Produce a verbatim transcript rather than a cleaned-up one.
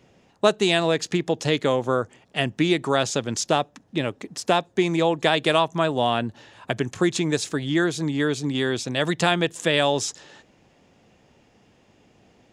Let the analytics people take over and be aggressive and stop, you know, stop being the old guy, get off my lawn. I've been preaching this for years and years and years, and every time it fails,